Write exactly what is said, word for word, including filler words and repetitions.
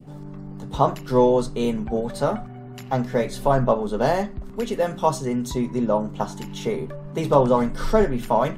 The pump draws in water and creates fine bubbles of air, which it then passes into the long plastic tube. These bubbles are incredibly fine